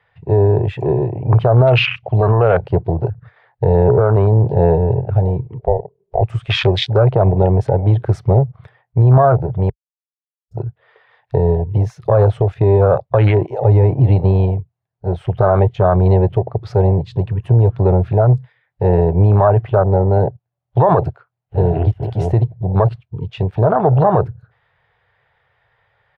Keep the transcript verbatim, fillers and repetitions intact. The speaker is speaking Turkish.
e, imkanlar kullanılarak yapıldı. E, örneğin e, hani otuz kişi çalıştı derken bunların mesela bir kısmı mimardı. mimardı. E, biz Ayasofya'ya, Aya, Aya İrini'yi, Sultanahmet Camii'ni ve Topkapı Sarayı'nın içindeki bütün yapıların filan e, mimari planlarını bulamadık. E, gittik istedik bulmak için filan ama bulamadık.